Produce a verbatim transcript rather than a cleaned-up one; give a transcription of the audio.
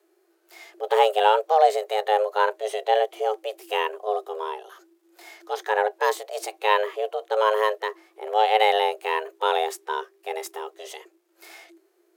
Mutta henkilö on poliisin tietojen mukaan pysytellyt jo pitkään ulkomailla. Koska en ole päässyt itsekään jututtamaan häntä, en voi edelleenkään paljastaa, kenestä on kyse.